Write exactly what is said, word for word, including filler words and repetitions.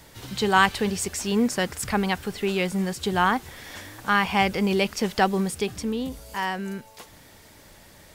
July twenty sixteen, so it's coming up for three years in this July. I had an elective double mastectomy. Um,